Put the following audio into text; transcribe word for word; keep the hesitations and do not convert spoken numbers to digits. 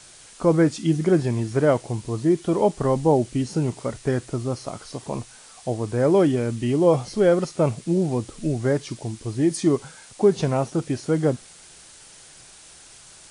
kao već izgrađeni zreo kompozitor oprobao u pisanju kvarteta za saksofon. Ovo delo je bilo svojevrstan uvod u veću kompoziciju koja će nastati svega